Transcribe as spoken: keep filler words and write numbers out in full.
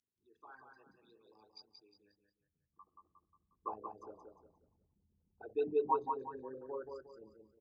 your firearms have to be in a lot of senses by myself. I've been with one of the airports, and